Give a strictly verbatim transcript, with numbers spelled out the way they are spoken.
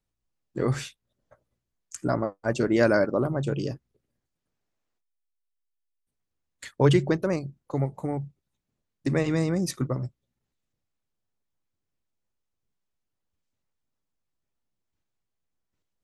Uf, la ma- mayoría, la verdad, la mayoría. Oye, y cuéntame, ¿cómo, cómo? Dime, dime, dime, discúlpame.